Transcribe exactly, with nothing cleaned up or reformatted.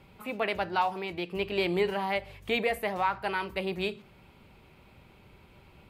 काफ़ी बड़े बदलाव हमें देखने के लिए मिल रहा है कि वह सहवाग का नाम कहीं भी